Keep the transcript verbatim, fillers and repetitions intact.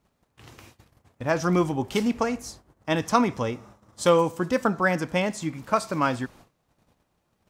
It has removable kidney plates and a tummy plate, so for different brands of pants, you can customize your